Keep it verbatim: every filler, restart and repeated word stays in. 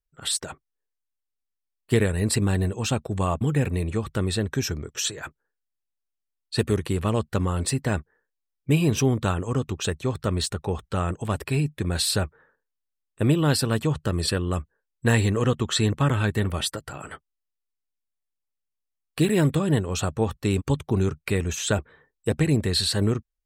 toiminnasta. Kirjan ensimmäinen osa kuvaa modernin johtamisen kysymyksiä. Se pyrkii valottamaan sitä, mihin suuntaan odotukset johtamista kohtaan ovat kehittymässä ja millaisella johtamisella näihin odotuksiin parhaiten vastataan. Kirjan toinen osa pohtii potkunyrkkeilyssä ja perinteisessä nyrkkeilyssä